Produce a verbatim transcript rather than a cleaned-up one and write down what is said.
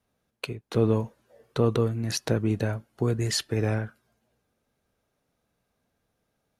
Que todo, todo en esta vida puede esperar.